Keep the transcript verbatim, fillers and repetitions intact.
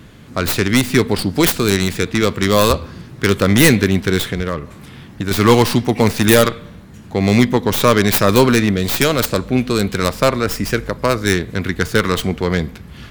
al servicio, por supuesto, de la iniciativa privada, pero también del interés general. Y desde luego supo conciliar, como muy pocos saben, esa doble dimensión hasta el punto de entrelazarlas y ser capaz de enriquecerlas mutuamente.